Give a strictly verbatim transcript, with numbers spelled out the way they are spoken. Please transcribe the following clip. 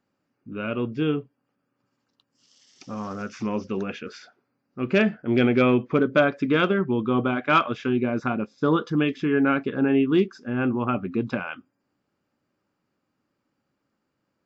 That'll do. Oh, that smells delicious. Okay, I'm going to go put it back together. We'll go back out. I'll show you guys how to fill it to make sure you're not getting any leaks, and we'll have a good time.